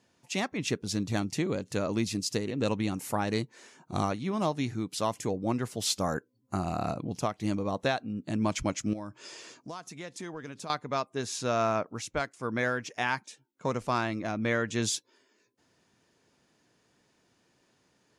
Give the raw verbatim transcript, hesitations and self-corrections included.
Championship is in town too at uh, Allegiant Stadium. That'll be on Friday. Uh, U N L V Hoops off to a wonderful start. Uh, we'll talk to him about that and, and much, much more. A lot to get to. We're going to talk about this, uh, Respect for Marriage Act, codifying, uh, marriages.